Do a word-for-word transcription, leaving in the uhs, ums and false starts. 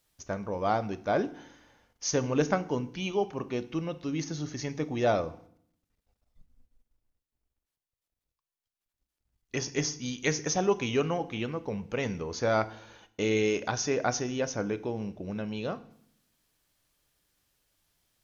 están rodando y tal, se molestan contigo porque tú no tuviste suficiente cuidado. Es, es, y es, es algo que yo no, que yo no comprendo. O sea, eh, hace, hace días hablé con, con una amiga